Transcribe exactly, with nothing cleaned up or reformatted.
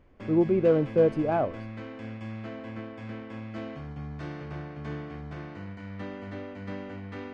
We will be there in thirty hours.